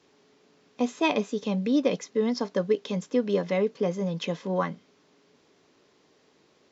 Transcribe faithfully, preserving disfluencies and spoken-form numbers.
as sad as it can be the experience of the week can still be a very pleasant and cheerful one